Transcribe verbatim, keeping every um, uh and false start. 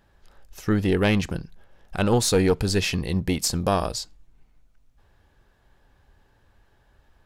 through the arrangement, and also your position in beats and bars.